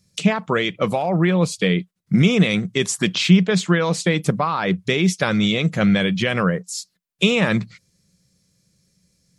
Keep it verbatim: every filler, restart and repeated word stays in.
cap rate of all real estate, meaning it's the cheapest real estate to buy based on the income that it generates. And